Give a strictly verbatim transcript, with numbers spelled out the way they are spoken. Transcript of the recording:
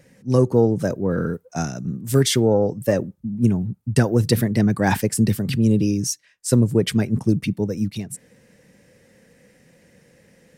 local, that were um, virtual, that, you know, dealt with different demographics and different communities, some of which might include people that you can't see.